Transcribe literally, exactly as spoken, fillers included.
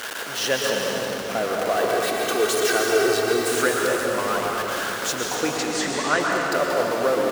Gentlemen, I replied, towards the traveler is no friend of mine, some acquaintance whom I picked up on the road.